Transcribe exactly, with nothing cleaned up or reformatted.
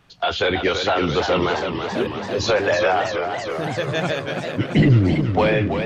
a Sergio Santos, hermano. Eso es la edad. Pueden